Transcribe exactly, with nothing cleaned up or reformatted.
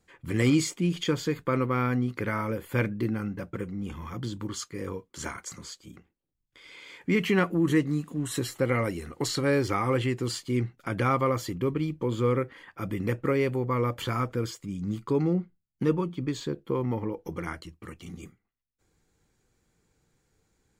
v nejistých časech panování krále Ferdinanda prvního Habsburského vzácností. Většina úředníků se starala jen o své záležitosti a dávala si dobrý pozor, aby neprojevovala přátelství nikomu, neboť by se to mohlo obrátit proti nim.